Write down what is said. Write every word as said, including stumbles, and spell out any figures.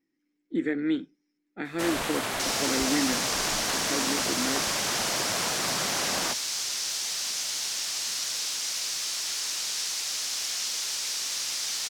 Even me, I hadn't thought of a winner, I must admit.